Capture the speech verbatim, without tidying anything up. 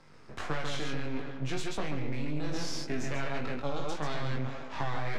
oppression, just plain meanness is at an all-time high